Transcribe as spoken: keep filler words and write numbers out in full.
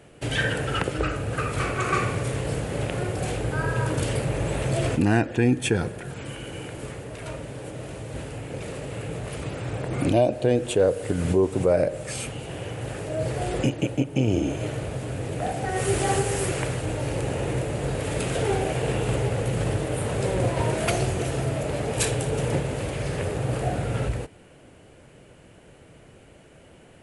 nineteenth chapter. nineteenth chapter of the book of Acts.